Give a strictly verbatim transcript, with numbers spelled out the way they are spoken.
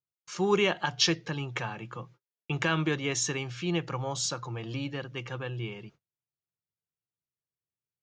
Furia accetta l'incarico, in cambio di essere infine promossa come leader dei Cavalieri.